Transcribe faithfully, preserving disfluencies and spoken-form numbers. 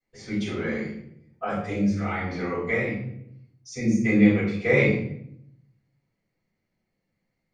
Switch away. I think rhymes are okay, since they never decay.